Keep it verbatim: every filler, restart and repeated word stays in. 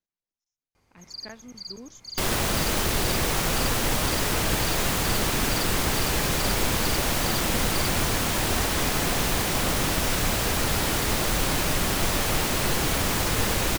Els casos d'ús